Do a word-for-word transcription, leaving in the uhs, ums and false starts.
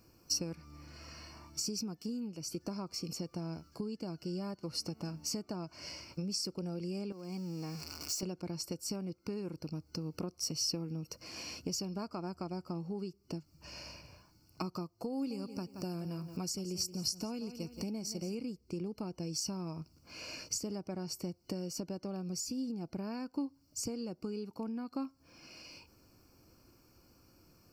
siis ma kindlasti tahaksin seda kuidagi jäädvustada, seda, missugune oli elu enne, sellepärast, et see on nüüd pöördumatu protsess olnud ja see on väga-väga-väga huvitav. Aga kooliõpetajana ma sellist nostalgiat enesele eriti lubada ei saa, sellepärast, et sa pead olema siin ja praegu selle põlvkonnaga,